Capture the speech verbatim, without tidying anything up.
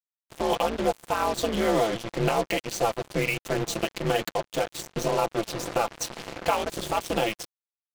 For under a thousand euros, you can now get yourself a three D printer that can make objects as elaborate as that. That looks fascinating.